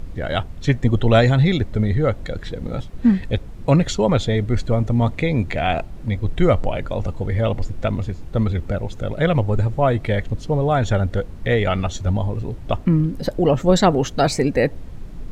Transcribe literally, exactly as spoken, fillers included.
Ja, ja sitten niinku tulee ihan hillittömiä hyökkäyksiä myös. Hmm. Et onneksi Suomessa ei pysty antamaan kenkää niinku työpaikalta kovin helposti tämmöisillä perusteilla. Elämä voi tehdä vaikeaksi, mutta Suomen lainsäädäntö ei anna sitä mahdollisuutta. Hmm. Ulos voi savustaa silti, että